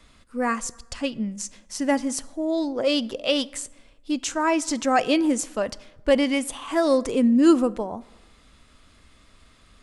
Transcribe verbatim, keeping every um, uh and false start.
Grasp tightens so that his whole leg aches. He tries to draw in his foot, but it is held immovable.